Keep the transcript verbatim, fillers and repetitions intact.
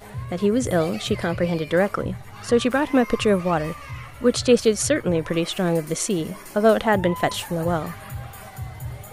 That he was ill, she comprehended directly, so she brought him a pitcher of water, which tasted certainly pretty strong of the sea, although it had been fetched from the well.